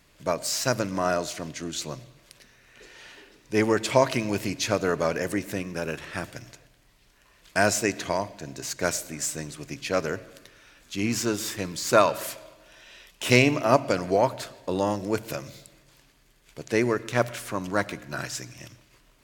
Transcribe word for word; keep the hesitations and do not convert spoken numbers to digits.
about seven miles from Jerusalem. They were talking with each other about everything that had happened. As they talked and discussed these things with each other, Jesus himself came up and walked along with them, but they were kept from recognizing him.